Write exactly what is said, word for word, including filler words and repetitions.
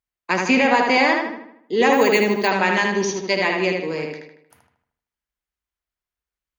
Hasiera batean, lau eremutan banandu zuten alietuek.